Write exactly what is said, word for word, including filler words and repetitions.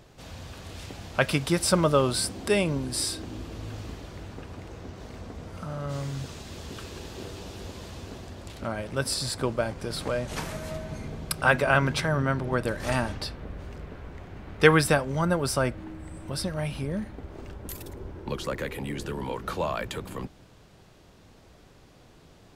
I could get some of those things. Um, Alright, let's just go back this way. I, I'm going to try and remember where they're at. There was that one that was like... Wasn't it right here? Looks like I can use the remote claw I took from...